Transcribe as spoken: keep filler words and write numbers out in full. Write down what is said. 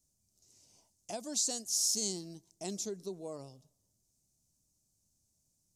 Ever since sin entered the world,